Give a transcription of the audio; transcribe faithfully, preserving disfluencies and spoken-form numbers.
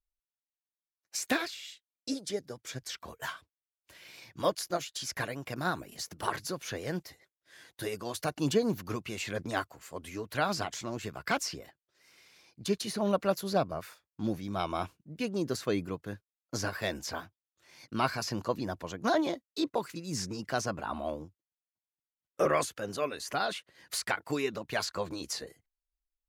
Staś idzie do przedszkola. Mocno ściska rękę mamy, jest bardzo przejęty. To jego ostatni dzień w grupie średniaków. Od jutra zaczną się wakacje. Dzieci są na placu zabaw, mówi mama. Biegnij do swojej grupy. Zachęca. Macha synkowi na pożegnanie i po chwili znika za bramą. Rozpędzony Staś wskakuje do piaskownicy.